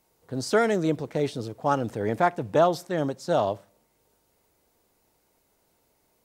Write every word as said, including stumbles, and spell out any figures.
concerning the implications of quantum theory, in fact, of Bell's theorem itself,